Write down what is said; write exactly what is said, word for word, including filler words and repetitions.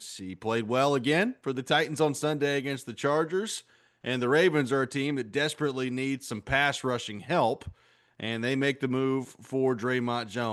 He played well again for the Titans on Sunday against the Chargers. And the Ravens are a team that desperately needs some pass rushing help. And they make the move for Draymond Jones.